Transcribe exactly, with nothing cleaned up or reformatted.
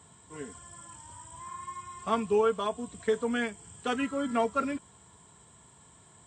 हम दो बापू खेतों में, कभी कोई नौकर नहीं।